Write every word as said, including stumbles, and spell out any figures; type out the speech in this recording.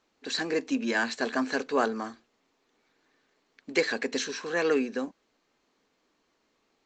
tu sangre tibia hasta alcanzar tu alma. Deja que te susurre al oído